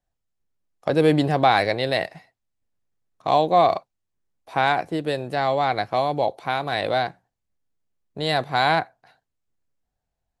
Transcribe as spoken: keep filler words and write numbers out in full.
เขาจะไปบิณฑบาตกันนี่แหละเขาก็พระที่เป็นเจ้าวาดนะเขาก็บอกพระใหม่ว่าเนี่ยพระ